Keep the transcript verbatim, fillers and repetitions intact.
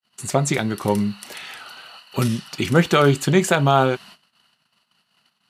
sechsundzwanzig angekommen. Und ich möchte euch zunächst einmal